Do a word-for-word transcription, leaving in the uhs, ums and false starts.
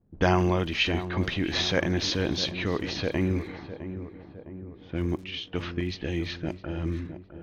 download if your computer's set in a certain security setting. So much stuff these days that um